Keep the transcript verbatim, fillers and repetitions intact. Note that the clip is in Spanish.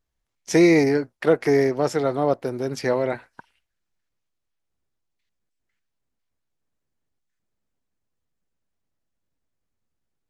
Sí, yo creo que va a ser la nueva tendencia ahora.